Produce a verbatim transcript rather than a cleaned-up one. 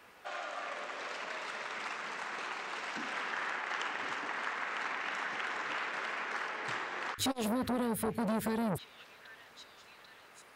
Ce-aș votura făcut diferență?